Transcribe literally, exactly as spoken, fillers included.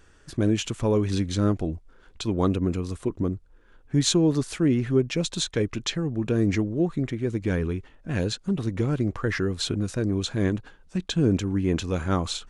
managed to follow his example, to the wonderment of the footman, who saw the three who had just escaped a terrible danger walking together gaily as, under the guiding pressure of Sir Nathaniel's hand, they turned to re-enter the house.